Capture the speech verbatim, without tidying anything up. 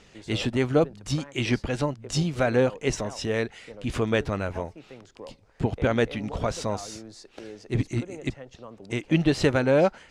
Et je développe dix et je présente dix valeurs essentielles qu'il faut mettre en avant pour permettre une croissance. Et, et, et, et une de ces valeurs,